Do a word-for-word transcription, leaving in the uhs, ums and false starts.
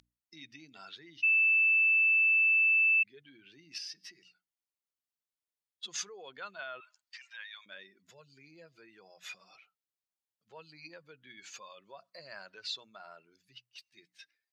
I dina rike du risig till. Så frågan är till dig och mig, vad lever jag för? Vad lever du för? Vad är det som är viktigt